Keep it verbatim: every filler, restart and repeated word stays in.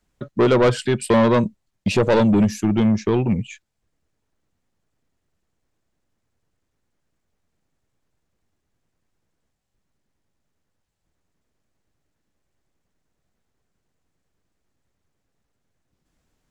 Böyle başlayıp sonradan işe falan dönüştürdüğün bir şey oldu mu hiç?